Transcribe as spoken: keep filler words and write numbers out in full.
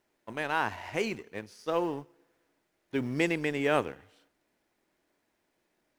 Oh, man, I hate it, and so do many, many others.